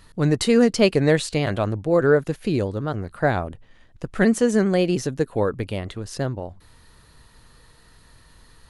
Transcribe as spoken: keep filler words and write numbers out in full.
When the two had taken their stand on the border of the field among the crowd, the princes and ladies of the court began to assemble.